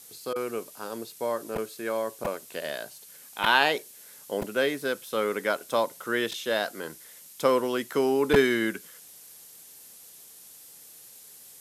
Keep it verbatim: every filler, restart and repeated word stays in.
Episode of I'm a Spartan O C R podcast. Alright, on today's episode, I got to talk to Chris Chapman. Totally cool dude.